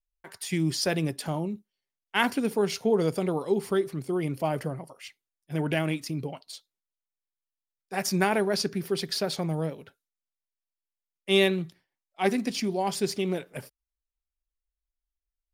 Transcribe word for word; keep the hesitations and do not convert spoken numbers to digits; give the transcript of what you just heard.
to setting a tone. After the first quarter, the Thunder were zero for eight from three and five turnovers, and they were down eighteen points. That's not a recipe for success on the road. And I think that you lost this game at